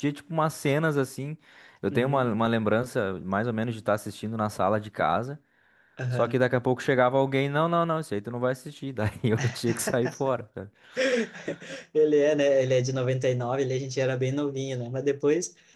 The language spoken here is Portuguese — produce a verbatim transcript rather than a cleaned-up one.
tinha tipo umas cenas assim. Eu tenho uma, Uhum. uma lembrança mais ou menos de estar assistindo na sala de casa. Só que Aham. daqui a pouco chegava alguém, não, não, não, isso aí tu não vai assistir. Daí eu tinha que sair fora, sabe? Ele é, né? Ele é de noventa e nove, ele, a gente era bem novinho, né? Mas depois